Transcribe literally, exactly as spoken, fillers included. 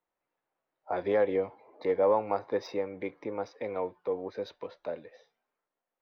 A diario, llegaban más de cien víctimas en autobuses postales.